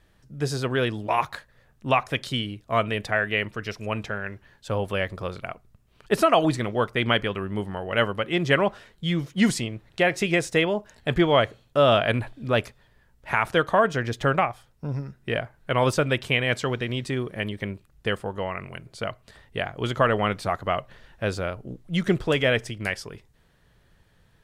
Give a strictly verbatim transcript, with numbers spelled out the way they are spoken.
This is a really lock lock the key on the entire game for just one turn, so hopefully I can close it out. It's not always going to work. They might be able to remove them or whatever, but in general, you've you've seen Galaxy gets stable, and people are like, uh, and like half their cards are just turned off. Mm-hmm. Yeah, and all of a sudden they can't answer what they need to, and you can therefore go on and win. So yeah, it was a card I wanted to talk about as a you can play Galaxy nicely.